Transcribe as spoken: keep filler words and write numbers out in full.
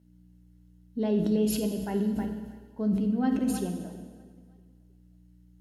La iglesia nepalí continúa creciendo.